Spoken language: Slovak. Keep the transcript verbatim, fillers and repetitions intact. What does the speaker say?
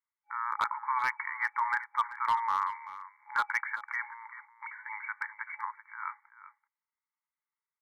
akokoľvek je to mesto, v ktorom napriek všetkému myslím, že bezpečnosť